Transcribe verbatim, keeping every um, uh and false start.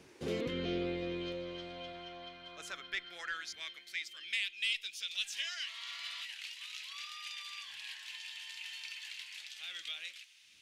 Let's have a big Borders welcome, please, from Matt Nathanson. Let's hear it. Hi, everybody.